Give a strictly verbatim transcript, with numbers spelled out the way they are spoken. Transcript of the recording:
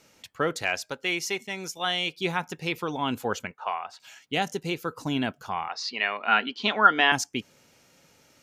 protest, but they say things like you have to pay for law enforcement costs. You have to pay for cleanup costs. You know, uh, you can't wear a mask because